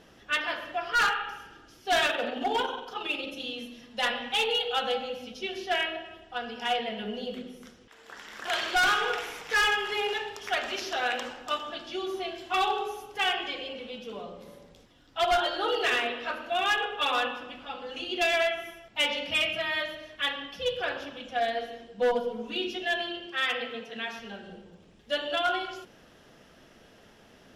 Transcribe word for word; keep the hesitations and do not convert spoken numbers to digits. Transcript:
and has perhaps served more communities than any other institution on the island of Nevis. A long-standing tradition of producing outstanding individuals. Our alumni have gone on to become leaders, educators, and key contributors both regionally and internationally. The knowledge